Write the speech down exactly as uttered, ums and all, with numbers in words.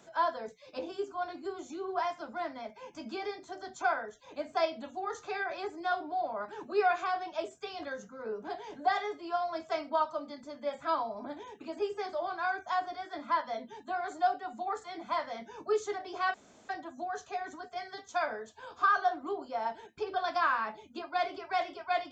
others, and he's going to use you as a remnant to get into the church and say, divorce care is no more. We are having a standards group. That is the only thing welcomed into this home, because he says on earth as it is in heaven, there is no divorce in heaven. We shouldn't be having divorce cares within the church. Hallelujah. People of God, get ready, get ready, get ready.